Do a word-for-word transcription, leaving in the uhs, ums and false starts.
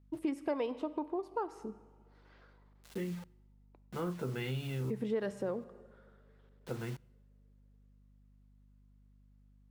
fisicamente ocupam espaço. Sim. Não, também... Eu... Refrigeração. Também.